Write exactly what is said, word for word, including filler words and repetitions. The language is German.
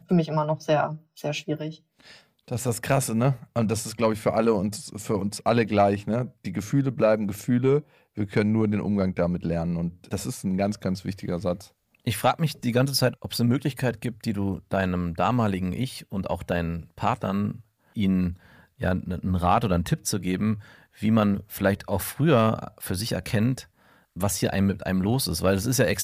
für mich immer noch sehr, sehr schwierig. Das ist das Krasse, ne? Und das ist, glaube ich, für alle und für uns alle gleich, ne? Die Gefühle bleiben Gefühle. Wir können nur den Umgang damit lernen. Und das ist ein ganz, ganz wichtiger Satz. Ich frage mich die ganze Zeit, ob es eine Möglichkeit gibt, die du deinem damaligen Ich und auch deinen Partnern, ihnen ja einen Rat oder einen Tipp zu geben, wie man vielleicht auch früher für sich erkennt, was hier einem mit einem los ist. Weil es ist ja extrem